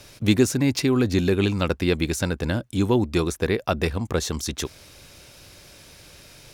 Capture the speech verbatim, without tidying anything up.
വികസനേച്ഛയുള്ള ജില്ലകളിൽ നടത്തിയ വികസനത്തിന് യുവ ഉദ്യോഗസ്ഥരെ അദ്ദേഹം പ്രശംസിച്ചു.